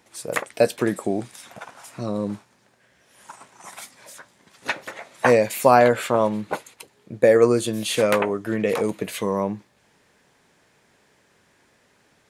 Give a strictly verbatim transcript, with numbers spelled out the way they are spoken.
So that, that's pretty cool. Um, a flyer from Bad Religion show where Green Day opened for them.